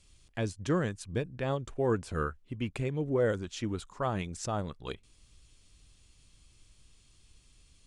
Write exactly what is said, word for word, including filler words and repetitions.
As Durrance bent down towards her, he became aware that she was crying silently.